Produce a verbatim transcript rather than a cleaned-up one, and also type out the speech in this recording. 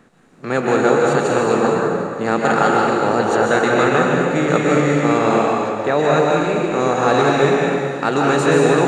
मैं बोल रहा हूँ, सच में बोल रहा हूँ, यहाँ पर आलू की बहुत ज़्यादा डिमांड है, क्योंकि अभी क्या हुआ है कि हाल ही में आलू में से वो लोग